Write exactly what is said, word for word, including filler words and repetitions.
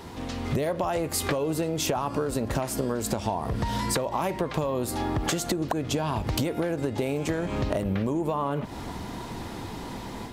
thereby exposing shoppers and customers to harm. So I propose just do a good job. Get rid of the danger and move on.